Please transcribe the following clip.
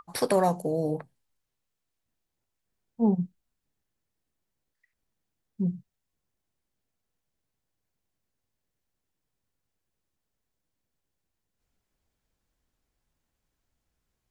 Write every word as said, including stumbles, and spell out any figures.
아프더라고. 응, 응,